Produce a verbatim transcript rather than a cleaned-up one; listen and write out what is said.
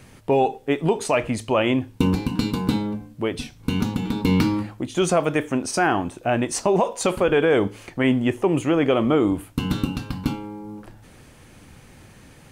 but it looks like he's playing, which which does have a different sound, and it's a lot tougher to do. I mean, your thumb's really got to move.